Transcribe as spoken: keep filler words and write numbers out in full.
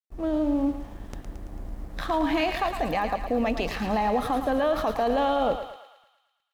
มึงเขาให้คำสัญญากับกูมากี่ครั้งแล้วว่าเขาจะเลิกเขาจะเลิก